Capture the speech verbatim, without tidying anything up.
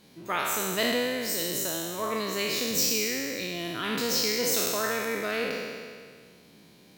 brought some vendors and some organizations here, and I'm just here to support everybody.